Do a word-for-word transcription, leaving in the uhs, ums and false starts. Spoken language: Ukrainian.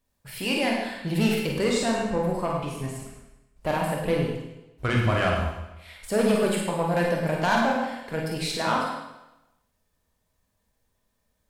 В ефірі Львів і Тишин «Повуха в бізнесі». Тарасе, привіт. Привіт, Мар'яна. Сьогодні я хочу поговорити про тебе, про твій шлях.